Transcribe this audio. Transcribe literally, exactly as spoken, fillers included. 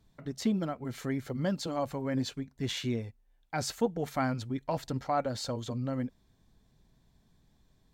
The Teaming Up with Three for Mental Health Awareness Week this year. As football fans, we often pride ourselves on knowing